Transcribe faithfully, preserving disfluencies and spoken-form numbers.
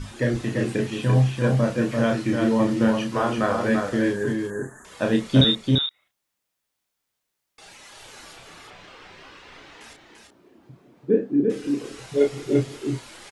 quelques questions sur la fusion Branchman avec, euh, avec qui, avec qui